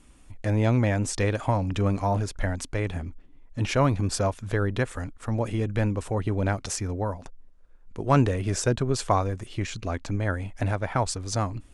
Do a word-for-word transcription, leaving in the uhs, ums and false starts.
And the young man stayed at home doing all his parents bade him, and showing himself very different from what he had been before he went out to see the world. But one day he said to his father that he should like to marry and have a house of his own.